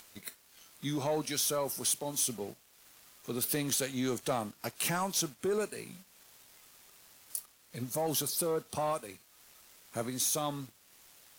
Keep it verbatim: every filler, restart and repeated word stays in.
you hold yourself responsible for the things that you have done. Accountability involves a third party having some